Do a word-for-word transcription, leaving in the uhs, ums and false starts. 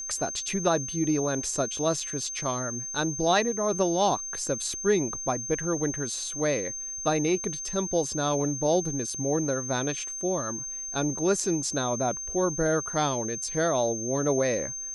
that to thy beauty lent such lustrous charm, and blinded are the locks of spring by bitter winter's sway. Thy naked temples now in baldness mourn their vanished form, and glistens now that poor bare crown, its hair all worn away.